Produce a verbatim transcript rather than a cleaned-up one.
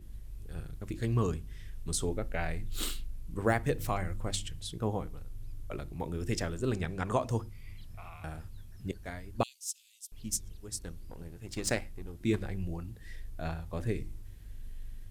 uh, các vị khách mời một số các cái rapid fire questions, những câu hỏi mà gọi là mọi người có thể trả lời rất là ngắn ngắn gọn thôi. Uh, những cái bite-sized pieces of wisdom mọi người có thể chia sẻ. Thì đầu tiên là anh muốn uh, có thể